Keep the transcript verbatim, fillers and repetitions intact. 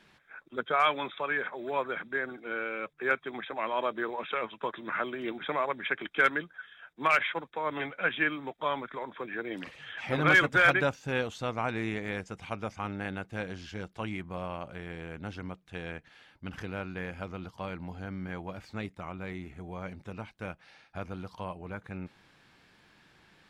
لتعاون صريح وواضح بين قيادة المجتمع العربي ورؤساء السلطات المحلية والمجتمع العربي بشكل كامل مع الشرطة من أجل مقاومة العنف الجريمي. حينما تتحدث أستاذ علي تتحدث عن نتائج طيبة نجمت من خلال هذا اللقاء المهم وأثنيت عليه وامتدحت هذا اللقاء، ولكن